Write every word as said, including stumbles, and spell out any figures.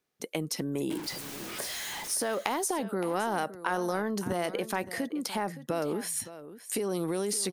and to meet. So as I grew up, I learned that if I couldn't have both, feeling really secure